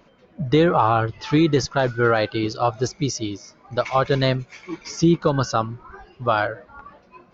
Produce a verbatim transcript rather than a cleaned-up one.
There are three described varieties of the species: the autonym "C. comosum" var.